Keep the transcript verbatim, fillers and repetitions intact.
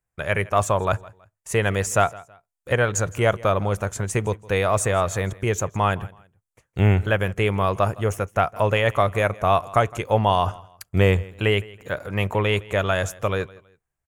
eri tasolle. Siinä missä edellisellä kiertoilla muistaakseni sivuttiin asiaa siinä Peace of Mind-levyn mm. tiimoilta, just että oltiin ekaa kertaa kaikki omaa niin. liik- niin kuin liikkeellä ja sitten oli